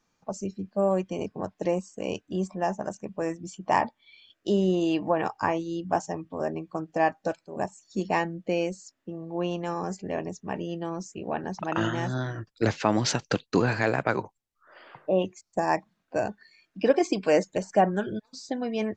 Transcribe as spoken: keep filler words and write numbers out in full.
Pacífico y tiene como trece islas a las que puedes visitar. Y bueno, ahí vas a poder encontrar tortugas gigantes, pingüinos, leones marinos, iguanas marinas. Ah, las famosas tortugas Galápagos. Exacto. Y creo que sí puedes pescar. No, no sé muy bien